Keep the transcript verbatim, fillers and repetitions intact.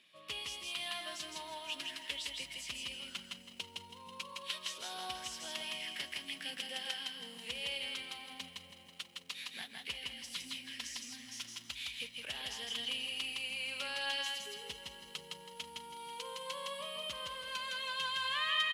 Песни о возможных перспективах, в словах своих, как никогда уверен, на напевность в них и смысл, и прозорливость.